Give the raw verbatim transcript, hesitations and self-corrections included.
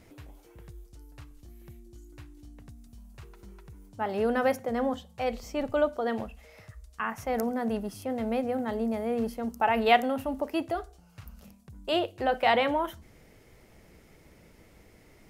Vale, y una vez tenemos el círculo podemos hacer una división en medio, una línea de división para guiarnos un poquito, y lo que haremos